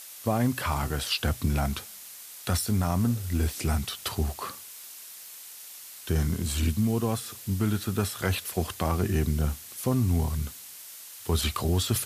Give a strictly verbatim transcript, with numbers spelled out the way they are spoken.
war ein karges Steppenland, das den Namen Lithland trug. Den Süden Mordors bildete das recht fruchtbare Ebene von Nurn, wo sich große